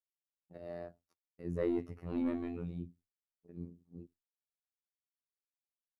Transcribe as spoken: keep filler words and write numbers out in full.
آه، زي تكريما منه ليه.